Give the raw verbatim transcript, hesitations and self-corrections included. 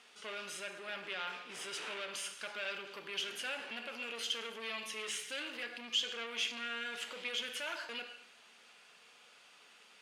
zespołem z Zagłębia i zespołem z K P R u Kobierzyce. Na pewno rozczarowujący jest styl, w jakim przegrałyśmy w Kobierzycach.